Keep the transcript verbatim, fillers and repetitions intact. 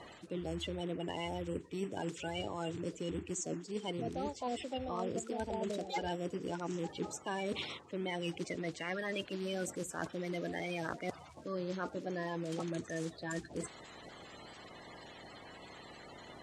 फिर लंच में मैंने बनाया रोटी, दाल फ्राई और मेथी आलू की सब्जी, हरी मिर्च। और उसके बाद हम लोग छत पर आ गए थे, तो यहाँ हमने चिप्स खाए। फिर मैं आ गई किचन में चाय बनाने के लिए। उसके साथ में मैंने बनाया यहाँ पे तो यहाँ पे बनाया मैंने मटर चाट।